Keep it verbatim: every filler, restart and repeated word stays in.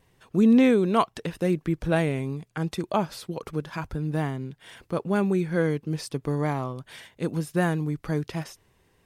We knew not if they'd be playing, and to us what would happen then, but when we heard Mister Burrell, it was then we protested.